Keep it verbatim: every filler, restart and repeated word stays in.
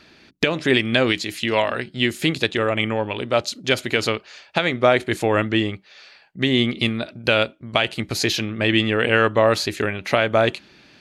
don't really know it if you are. You think that you're running normally, but just because of having biked before and being being in the biking position, maybe in your aero bars if you're in a tri bike,